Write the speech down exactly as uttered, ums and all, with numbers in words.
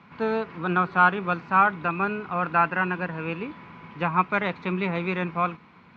नवसारी, वलसाड़, दमन और दादरा नगर हवेली, जहां पर एक्सट्रीमली हैवी रेनफॉल